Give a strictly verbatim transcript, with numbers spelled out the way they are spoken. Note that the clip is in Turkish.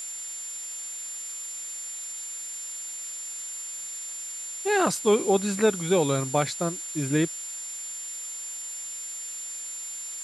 Ya aslında o, o diziler güzel oluyor. Yani baştan izleyip